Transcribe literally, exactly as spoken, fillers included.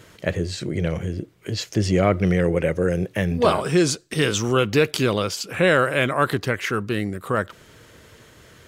at his, you know, his, his physiognomy or whatever. And, and well, uh, his, his ridiculous hair and architecture being the correct